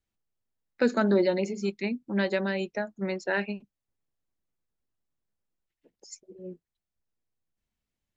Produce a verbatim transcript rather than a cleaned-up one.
Pues cuando ella necesite una llamadita, un mensaje. Sí.